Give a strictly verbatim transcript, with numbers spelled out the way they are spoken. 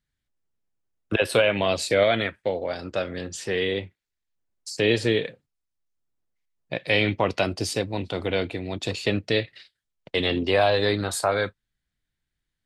De sus emociones, pues bueno, también sí. Sí, sí, e- es importante ese punto. Creo que mucha gente en el día de hoy no sabe